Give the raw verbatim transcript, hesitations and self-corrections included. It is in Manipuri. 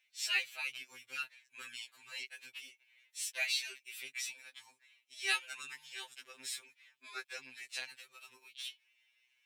sci-fiꯒꯤ ꯑꯣꯏꯕ ꯃꯃꯤ ꯀꯨꯝꯍꯩ ꯑꯗꯨꯒꯤ ꯁ꯭ꯄꯦꯁꯤꯑꯦꯜ ꯏꯐꯦꯛꯁꯤꯡ ꯑꯗꯨ ꯌꯥꯝꯅ ꯃꯃꯜ ꯌꯥꯎꯗꯕ ꯑꯃꯁꯨꯡ ꯃꯇꯝꯒ ꯆꯥꯟꯅꯗꯕ ꯑꯃ ꯑꯣꯏꯈꯤ꯫